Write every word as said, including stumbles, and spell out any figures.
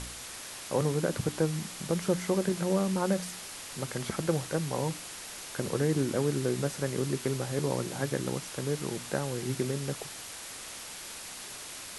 اول ما بدات كنت بنشر شغلي اللي هو مع نفسي، ما كانش حد مهتم. اه كان قليل الاول اللي مثلا يقول لي كلمه حلوه ولا حاجه، اللي هو استمر وبتاع ويجي منك.